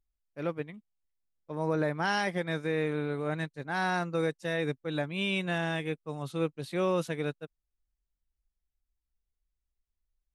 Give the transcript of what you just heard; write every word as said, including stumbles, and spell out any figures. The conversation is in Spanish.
el opening, como con las imágenes del weón entrenando, ¿cachai? Después la mina, que es como súper preciosa, que lo está...